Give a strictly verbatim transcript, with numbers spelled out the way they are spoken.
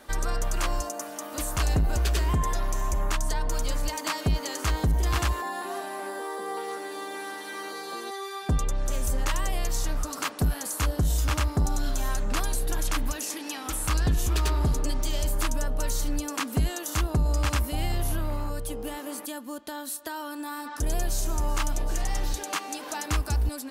Вокруг пустой бокал, забудешь взгляда вида завтра. Презираешь и хохоту я слышу, ни одной строчки больше не услышу. Надеюсь, тебя больше не увижу. Вижу тебя везде, будто встала на крышу. Не пойму, как нужно